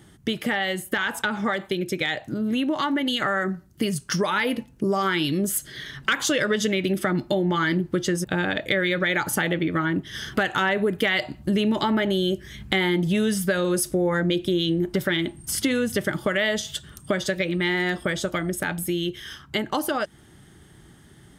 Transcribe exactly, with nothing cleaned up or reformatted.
because that's a hard thing to get. Limu ameni are these dried limes, actually originating from Oman, which is an area right outside of Iran. But I would get limu ameni and use those for making different stews, different khoresht, khoresht qeimeh, khoresht qarm sabzi, and also